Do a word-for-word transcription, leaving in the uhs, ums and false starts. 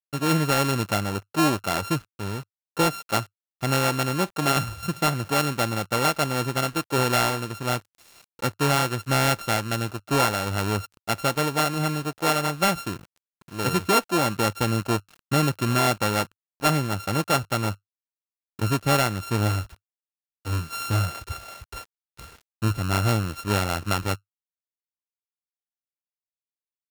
niin ihmisen elinikä on ollut kuukausi, mm. koska hän ei ole mennyt nukkumaan, saanut elintäminen lakannut ja sitten hän on pikkuhiljaa ollut niin sillä, että ihan oikeesti mä jaksaa, että mä niinku kuolen ihan just. Että sä oot ollut vaan ihan niinku kuolevan väsynyt. Mm. Ja sit joku on tiedätkö niinku mennytkin maata ja vahingossa nukahtanut ja sit herännyt sillä, että mitä mä oon hengissä vielä, että mä en tiedä